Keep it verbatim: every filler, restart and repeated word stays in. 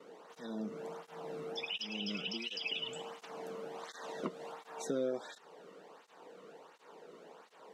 Um, and that would be it. So